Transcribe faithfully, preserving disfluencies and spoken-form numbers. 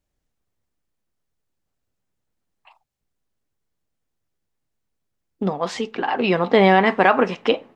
No, sí, claro, yo no tenía ganas de esperar porque es que